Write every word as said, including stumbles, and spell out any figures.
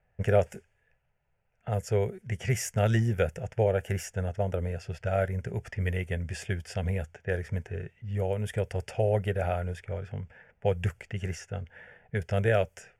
Att alltså det kristna livet, att vara kristen, att vandra med Jesus, det är inte upp till min egen beslutsamhet. Det är liksom inte, ja nu ska jag ta tag i det här, nu ska jag liksom vara duktig kristen. Utan det är att